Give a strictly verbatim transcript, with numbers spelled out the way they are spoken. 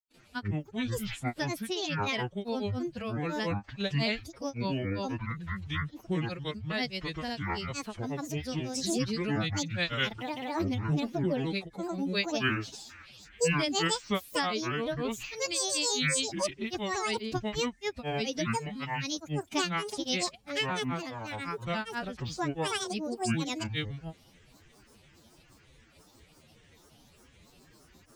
Consigliera con controllo l'etico di quello che comunque